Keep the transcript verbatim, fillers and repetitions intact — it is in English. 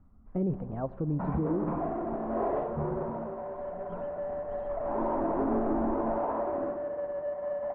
Anything else for me to do?